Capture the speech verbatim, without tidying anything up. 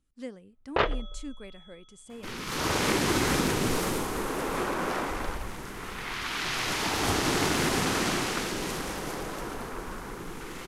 Lily, don't be in too great a hurry to say anything.